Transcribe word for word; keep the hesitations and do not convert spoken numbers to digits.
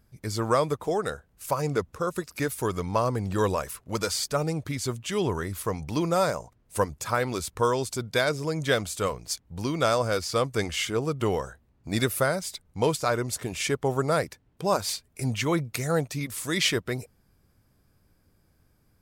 is around the corner. Find the perfect gift for the mom in your life with a stunning piece of jewelry from Blue Nile. From timeless pearls to dazzling gemstones, Blue Nile has something she'll adore. Need it fast? Most items can ship overnight. Plus, enjoy guaranteed free shipping